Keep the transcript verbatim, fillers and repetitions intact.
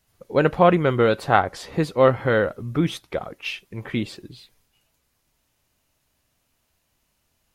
When a party member attacks, his or her boost gauge increases.